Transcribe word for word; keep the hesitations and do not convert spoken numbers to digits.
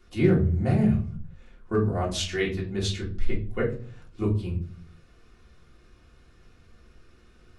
"Dear ma'am," remonstrated Mister Pickwick, looking